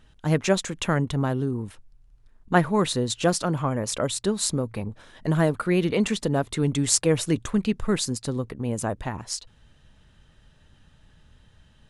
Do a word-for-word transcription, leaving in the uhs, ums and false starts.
I have just returned to my Louvre. My horses, just unharnessed, are still smoking, and I have created interest enough to induce scarcely twenty persons to look at me as I passed.